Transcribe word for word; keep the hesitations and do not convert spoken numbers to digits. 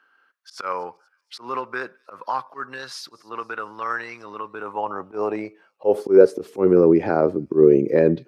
So there's a little bit of awkwardness with a little bit of learning, a little bit of vulnerability. Hopefully, that's the formula we have of brewing. And